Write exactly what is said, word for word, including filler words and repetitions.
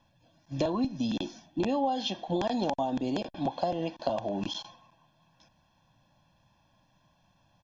dawidi niwe waje ku mwanya wa mbere mu karere ka huye